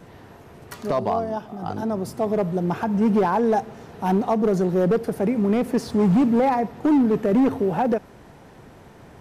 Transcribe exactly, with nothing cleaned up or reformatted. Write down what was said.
طبعا يا احمد عن... انا بستغرب لما حد يجي يعلق عن ابرز الغيابات في فريق منافس ويجيب لاعب كل تاريخه وهدف